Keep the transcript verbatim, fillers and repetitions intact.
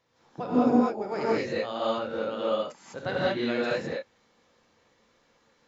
What what what what what he said? Uh, the the the time he realized that